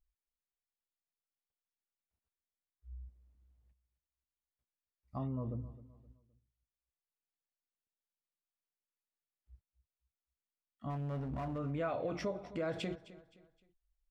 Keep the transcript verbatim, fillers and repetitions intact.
Anladım. Anladım, anladım. Ya o çok gerçek